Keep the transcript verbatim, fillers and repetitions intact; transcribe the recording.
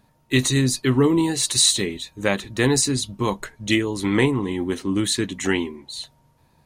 It is erroneous to state that Dennis's book deals mainly with lucid dreams.